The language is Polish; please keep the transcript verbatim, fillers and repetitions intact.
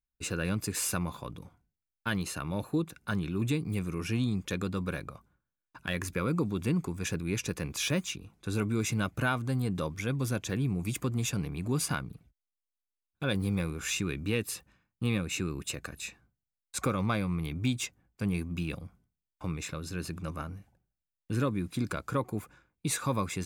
wysiadających z samochodu. Ani samochód, ani ludzie nie wróżyli niczego dobrego. A jak z białego budynku wyszedł jeszcze ten trzeci, to zrobiło się naprawdę niedobrze, bo zaczęli mówić podniesionymi głosami. Ale nie miał już siły biec, nie miał siły uciekać. Skoro mają mnie bić, to niech biją, pomyślał zrezygnowany. Zrobił kilka kroków i schował się